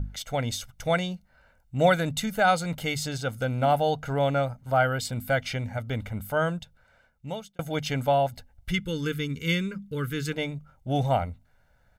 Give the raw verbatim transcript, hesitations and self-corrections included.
twenty twenty, more than two thousand cases of the novel coronavirus infection have been confirmed, most of which involved people living in or visiting Wuhan.